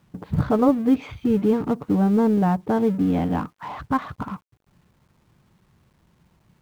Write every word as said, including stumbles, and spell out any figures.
Texleḍ deg-s tidi akked waman n leɛṭer i d-yerra, ḥqa ḥqa.